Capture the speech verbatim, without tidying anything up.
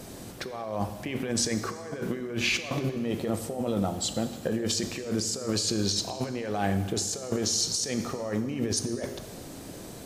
to our people in Saint Croix that we will shortly be making a formal announcement that you have secured the services of an airline to service Saint Croix Nevis direct.